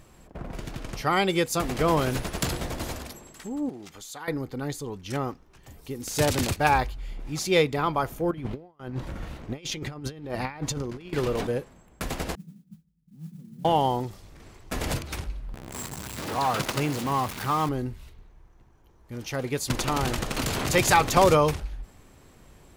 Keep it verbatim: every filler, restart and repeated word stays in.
Trying to get something going. Ooh, Poseidon with a nice little jump. Getting Seb in the back. E C A down by forty-one. Nation comes in to add to the lead a little bit. Long. Guard cleans him off. Common. Gonna try to get some time. Takes out Toto.